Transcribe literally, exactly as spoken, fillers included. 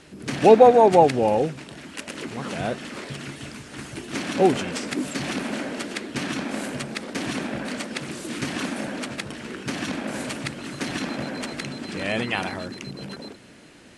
Whoa, whoa, whoa, whoa, whoa. Not that. Oh, jeez. Getting out of her.